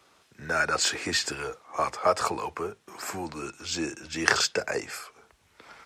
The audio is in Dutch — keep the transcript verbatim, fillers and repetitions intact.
Nadat ze gisteren had hardgelopen, voelde ze zich stijf.